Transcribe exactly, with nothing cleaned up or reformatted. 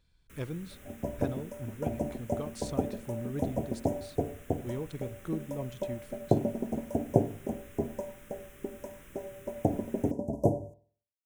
Evans, Pennell and Rennick have got sight for meridian distance. We ought to get a good longitude fix.